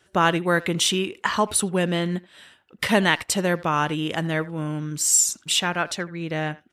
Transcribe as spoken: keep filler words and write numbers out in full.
body work, and she helps women connect to their body and their wombs. Shout out to Rita.